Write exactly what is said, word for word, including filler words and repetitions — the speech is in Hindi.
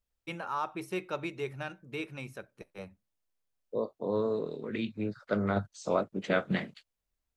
लेकिन आप इसे कभी देखना देख नहीं सकते हैं। ओहो, बड़ी ही खतरनाक सवाल पूछा आपने।